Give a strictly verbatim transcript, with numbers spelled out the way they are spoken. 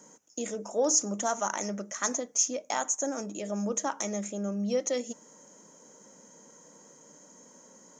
Ihre Großmutter war eine bekannte Tierärztin und ihre Mutter eine renommierte Hy